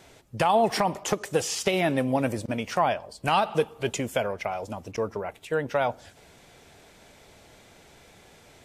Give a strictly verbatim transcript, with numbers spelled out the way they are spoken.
Donald Trump took the stand in one of his many trials, not the, the two federal trials, not the Georgia racketeering trial,